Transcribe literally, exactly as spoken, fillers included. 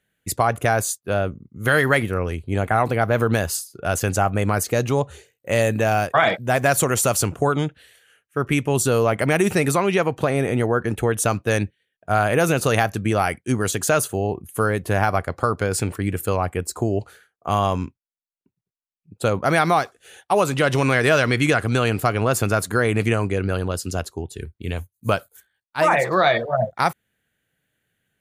these podcasts uh, very regularly. You know, like I don't think I've ever missed uh, since I've made my schedule. And uh, right. that, that sort of stuff's important for people. So like, I mean, I do think as long as you have a plan and you're working towards something, uh, it doesn't necessarily have to be like uber successful for it to have like a purpose and for you to feel like it's cool. Um, so, I mean, I'm not, I wasn't judging one way or the other. I mean, if you get like a million fucking listens, that's great. And if you don't get a million listens, that's cool too, you know, but I, right, right, right. I